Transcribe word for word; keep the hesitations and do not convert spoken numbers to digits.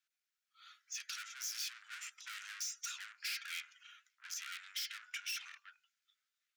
Sie treffen sich im Hofbräuhaus Traunstein, wo sie einen Stammtisch haben.